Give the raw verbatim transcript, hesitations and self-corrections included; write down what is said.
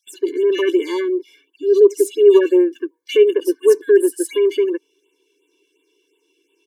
And then by the end, you look to see whether the thing that was whispered is the same thing that